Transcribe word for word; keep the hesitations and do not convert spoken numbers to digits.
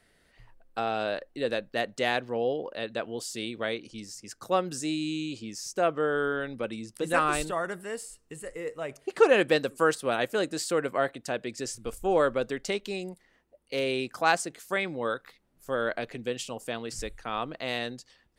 uh, you know, that, that dad role uh, that we'll see, right? He's he's clumsy, he's stubborn, but he's benign. Is that the start of this? Is that it? Like he couldn't have been the first one. I feel like this sort of archetype existed before, but they're taking a classic framework for a conventional family sitcom and